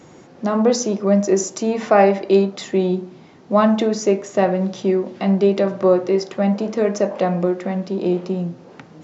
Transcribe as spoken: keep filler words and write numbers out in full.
Number sequence is T five eight three one two six seven Q and date of birth is twenty-third September twenty eighteen.